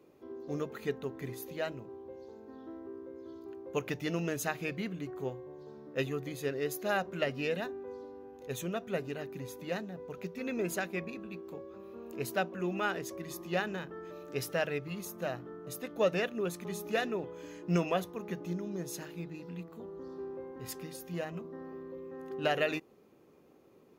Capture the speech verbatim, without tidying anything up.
un objeto cristiano, porque tiene un mensaje bíblico. Ellos dicen, esta playera es una playera cristiana, porque tiene mensaje bíblico. Esta pluma es cristiana, esta revista, este cuaderno es cristiano, nomás porque tiene un mensaje bíblico, es cristiano. La realidad